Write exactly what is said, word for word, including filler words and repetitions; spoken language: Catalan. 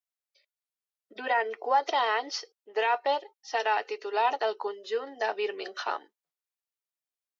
Durant quatre anys, Draper serà titular del conjunt de Birmingham.